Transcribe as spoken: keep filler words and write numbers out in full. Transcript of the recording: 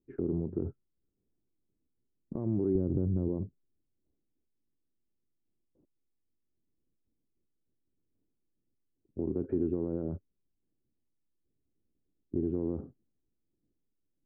Şurmudu. Hamburgerden devam. Burada pirzola ya. Pirzola.